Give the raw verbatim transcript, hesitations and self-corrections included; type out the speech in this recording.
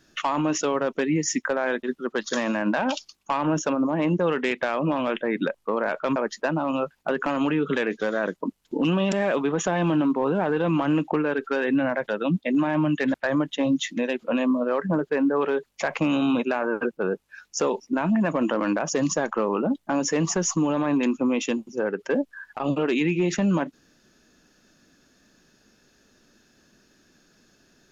ஃபார்மர்ஸோட பெரிய சிக்கலா இருக்கிற பிரச்சனை என்னன்னா ஃபார்மர்ஸ் சம்பந்தமா எந்த ஒரு டேட்டாவும் அவங்கள்ட்ட இல்லை. ஒரு அக்கம்பை வச்சுதான் அவங்க அதுக்கான முடிவுகள் எடுக்கிறதா இருக்கும். உண்மையில விவசாயம் பண்ணும் போது அதுல மண்ணுக்குள்ள இருக்கிறது என்ன நடக்கிறதும் என்வாயன்மெண்ட் என்ன கிளைமேட் சேஞ்ச் நிலையோட எங்களுக்கு எந்த ஒரு ட்ராக்கிங்கும் இல்லாத இருக்குது. ஸோ நாங்க என்ன பண்றோம்டா சென்ஸ் ஆக்ரோவில் நாங்க சென்சஸ் மூலமா இந்த இன்ஃபர்மேஷன்ஸ் எடுத்து அவங்களோட இரிகேஷன்